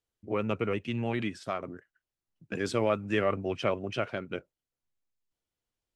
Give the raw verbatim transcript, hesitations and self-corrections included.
Bueno, pero hay que inmovilizarle. Eso va a llevar mucha, mucha gente.